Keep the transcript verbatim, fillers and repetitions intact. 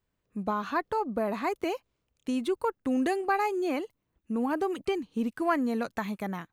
ᱵᱟᱦᱟ ᱴᱚᱵ ᱵᱮᱲᱦᱟᱭᱛᱮ ᱛᱤᱡᱩ ᱠᱚ ᱴᱩᱸᱰᱟᱝ ᱵᱟᱲᱟᱭ ᱧᱮᱞ ᱱᱚᱶᱟ ᱫᱚ ᱢᱤᱫᱴᱟᱝ ᱦᱤᱨᱠᱷᱟᱹᱣᱟᱱ ᱧᱮᱞᱚᱜ ᱛᱟᱦᱮᱸ ᱠᱟᱱᱟ ᱾